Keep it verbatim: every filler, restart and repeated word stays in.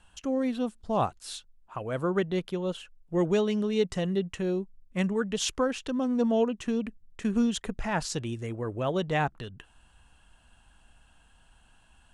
Stories of plots, however ridiculous, were willingly attended to, and were dispersed among the multitude to whose capacity they were well adapted.